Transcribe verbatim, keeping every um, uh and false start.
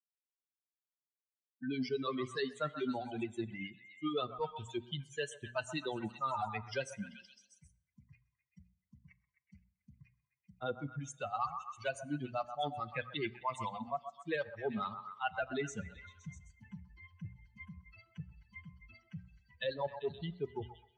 Le jeune homme essaye simplement de les aider, peu importe ce qu'il s'est passé dans le train avec Jasmine. Un peu plus tard, Jasmine va prendre un café et croisant Claire Romain, attablée seule. Elle en profite pour